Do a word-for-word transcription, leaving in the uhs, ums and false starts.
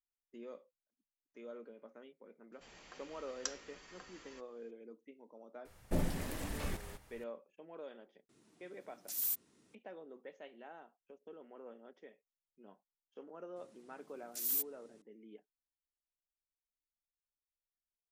Te digo, te digo algo que me pasa a mí, por ejemplo. Yo muerdo de noche, no sé si tengo el bruxismo como tal, pero yo muerdo de noche. ¿Qué me pasa? ¿Esta conducta es aislada? ¿Yo solo muerdo de noche? No. Yo muerdo y marco la mandíbula durante el día.